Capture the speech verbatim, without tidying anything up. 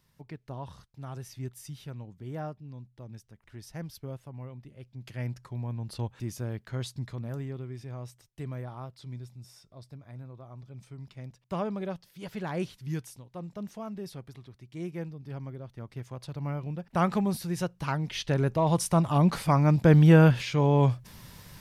gedacht, na, das wird sicher noch werden, und dann ist der Chris Hemsworth einmal um die Ecken gerannt gekommen und so. Diese Kirsten Connelly oder wie sie heißt, den man ja auch zumindest aus dem einen oder anderen Film kennt. Da habe ich mir gedacht, ja, vielleicht wird's noch. Dann, dann fahren die so ein bisschen durch die Gegend und die haben mir gedacht, ja, okay, fahrt halt einmal eine Runde. Dann kommen wir zu dieser Tankstelle. Da hat es dann angefangen bei mir schon